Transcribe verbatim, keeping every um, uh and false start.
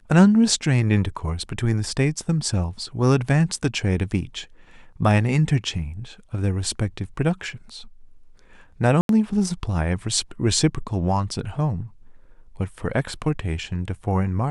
An unrestrained intercourse between the states themselves will advance the trade of each by an interchange of their respective productions, not only for the supply of reciprocal wants at home, but for exportation to foreign markets.